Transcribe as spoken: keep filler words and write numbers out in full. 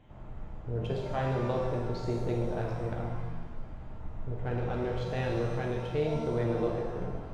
We're just trying to look and to see things as they are. We're trying to understand, we're trying to change the way we look at things.